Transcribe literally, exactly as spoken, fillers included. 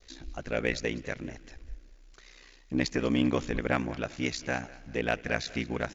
a través de Internet. En este domingo celebramos la fiesta de la Transfiguración.